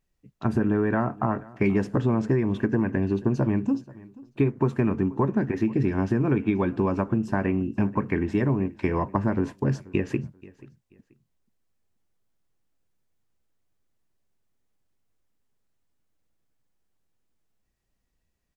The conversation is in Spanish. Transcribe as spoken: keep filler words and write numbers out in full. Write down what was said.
Hacerle ver a, a aquellas personas que digamos que te meten esos pensamientos, que pues que no te importa, que sí, que sigan haciéndolo y que igual tú vas a pensar en, en por qué lo hicieron, en qué va a pasar después y así.